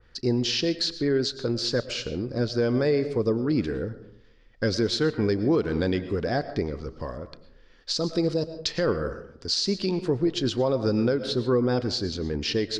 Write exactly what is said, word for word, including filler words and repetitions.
in Shakespeare's conception, as there may for the reader, as there certainly would in any good acting of the part, something of that terror, the seeking for which is one of the notes of romanticism in Shakespeare.